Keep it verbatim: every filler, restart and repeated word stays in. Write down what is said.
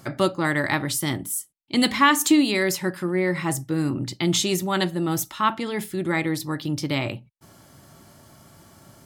booklarder ever since. In the past two years, her career has boomed, and she's one of the most popular food writers working today.